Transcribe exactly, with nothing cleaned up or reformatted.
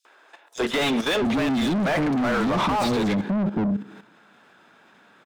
The gang then planned to use McIntyre as a hostage.